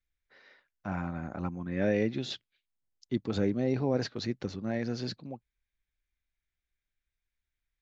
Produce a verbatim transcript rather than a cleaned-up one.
a, la a la moneda de ellos. Y pues ahí me dijo varias cositas. Una de esas es como